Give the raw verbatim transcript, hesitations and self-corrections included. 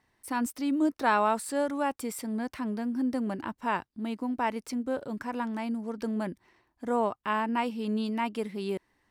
सानस्त्रि मोत्रावासो रूवाथि सोंनो थांदों होन्दोंमोन आफा मैगं बारिथिंबो ओंखारलांनाय नुहुरदोंमोन र आ नायहैनि नागिरहैयो.